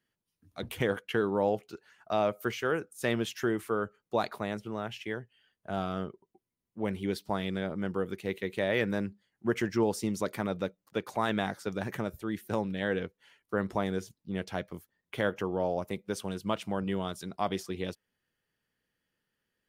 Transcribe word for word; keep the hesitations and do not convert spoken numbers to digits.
a character role uh, for sure. Same is true for BlacKkKlansman last year uh, when he was playing a member of the K K K. And then Richard Jewell seems like kind of the, the climax of that kind of three film narrative for him playing this, you know, type of character role. I think this one is much more nuanced, and obviously he has